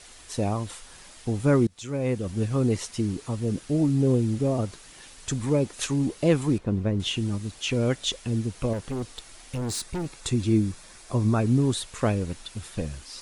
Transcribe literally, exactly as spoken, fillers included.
self, or very dread of the honesty of an all-knowing God, to break through every convention of the church and the pulpit and speak to you of my most private affairs.